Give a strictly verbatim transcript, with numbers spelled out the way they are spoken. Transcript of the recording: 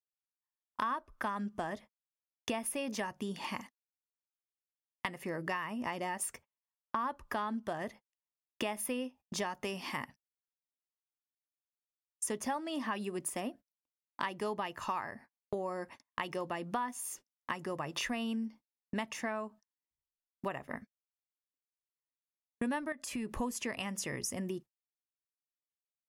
आप काम पर कैसे जाती हैं? And if you're a guy, I'd ask, आप काम पर कैसे जाते हैं? So tell me how you would say, I go by car, or I go by bus, I go by train, metro, whatever. Remember to post your answers in the